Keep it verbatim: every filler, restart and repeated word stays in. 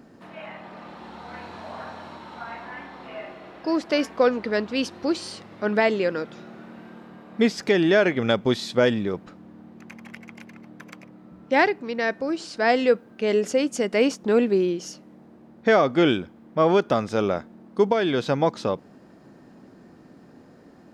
kuusteist kolmkümmend viis buss on väljunud. Mis kell järgmine buss väljub? Järgmine buss väljub kell seitseteist null viis. Hea küll, ma võtan selle. Kui palju see maksab?